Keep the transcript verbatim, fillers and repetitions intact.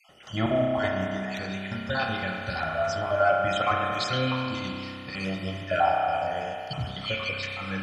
Chiunque gli dice di cantare, cantava, se uno aveva bisogno di soldi, eh, gli dava, e quindi questo ci